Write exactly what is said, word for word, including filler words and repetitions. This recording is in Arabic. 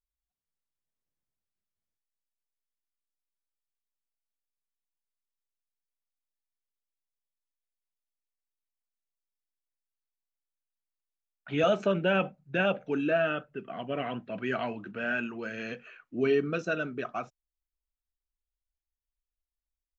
هي اصلا دهب دهب كلها بتبقى عباره عن طبيعه وجبال و... ومثلا